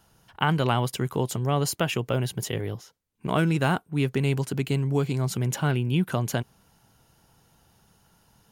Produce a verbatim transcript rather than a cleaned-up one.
and allow us to record some rather special bonus materials. Not only that, we have been able to begin working on some entirely new content.